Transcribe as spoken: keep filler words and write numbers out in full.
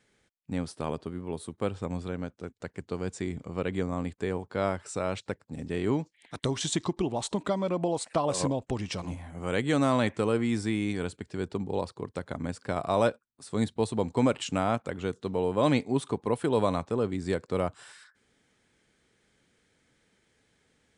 Neustále to by bolo super, samozrejme t- takéto veci v regionálnych té elkách sa až tak nedejú. A to už si si kúpil vlastnú kameru, bolo stále si mal požičanú? V regionálnej televízii, respektíve to bola skôr taká mestská, ale svojím spôsobom komerčná, takže to bolo veľmi úzko profilovaná televízia, ktorá